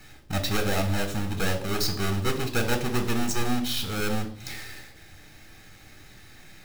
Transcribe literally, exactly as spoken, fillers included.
Materie anhäufen, wieder große Bögen wirklich der Lottogewinn sind. Ähm,